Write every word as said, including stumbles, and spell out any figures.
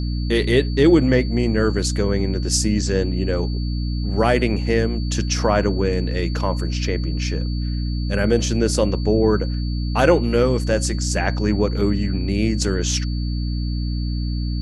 it, it it would make me nervous going into the season, you know, riding him to try to win a conference championship. And I mentioned this on the board. I don't know if that's exactly what O U needs or is